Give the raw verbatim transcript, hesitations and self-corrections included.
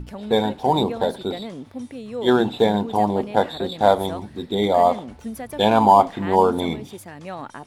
San Antonio, Texas. Here in San Antonio, Texas, having the day off. Then I'm off to New Orleans.